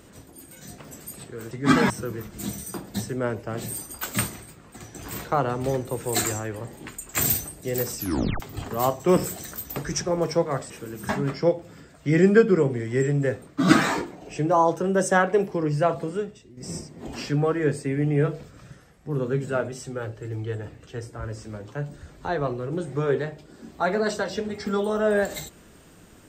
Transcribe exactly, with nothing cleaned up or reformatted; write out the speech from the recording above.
Şöyle güzel bir simental. Kara montofon bir hayvan. Yine rahat dur. Küçük ama çok aksi. Şöyle şunu çok yerinde duramıyor, yerinde. Şimdi altını da serdim kuru hizar tozu. Şımarıyor, seviniyor. Burada da güzel bir simentalim gene. Kestane simental. Hayvanlarımız böyle. Arkadaşlar şimdi kilolara ve